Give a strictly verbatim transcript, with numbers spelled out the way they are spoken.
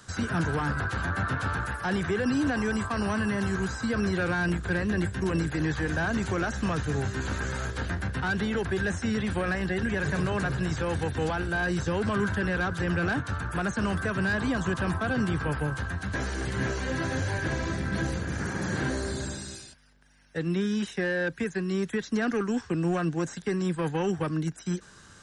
sy androany. Any ivelany naneho ny fanohanany any Rosia amin'ny rarahany Ukraine ny filohan'ny Venezuela Nicolas Maduro. Andry Robella sy Rivolin indray no iaraka aminao anatin'izao vaovao alina izao malolotra ny arabo izay mirana manasanao ampiavana ary anjoetra amin'ny farany ny vaovao. Ny pejany toetry ny andro aloha no anomboantsika ny vaovao amin'ity